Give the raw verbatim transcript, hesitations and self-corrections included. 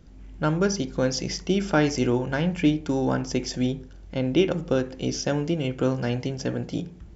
Number sequence IS T five Zero nine three two one six V and Date of birth IS seventeen April nineteen seventy